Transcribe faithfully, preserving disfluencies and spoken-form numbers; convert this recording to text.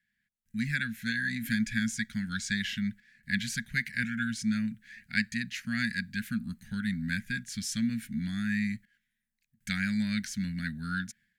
We had a very fantastic conversation, and just a quick editor's note, I did try a different recording method, so some of my dialogue, some of my words